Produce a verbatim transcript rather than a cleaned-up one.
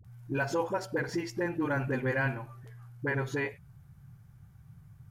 Las hojas persisten durante el verano, pero se